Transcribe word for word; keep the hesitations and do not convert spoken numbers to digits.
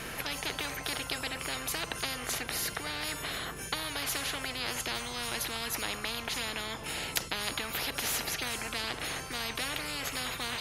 like it, don't forget to give it a thumbs up and subscribe. All my social media is down below, as well as my main channel. Uh, don't forget to subscribe to that. My battery is now flashing.